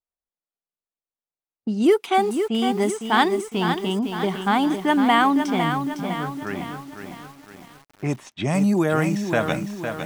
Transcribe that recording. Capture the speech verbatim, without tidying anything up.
You can you see can the sun sinking behind the mountain. It's January seventh.